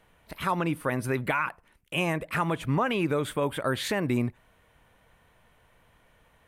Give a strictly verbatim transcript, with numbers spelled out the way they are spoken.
how many friends they've got and how much money those folks are sending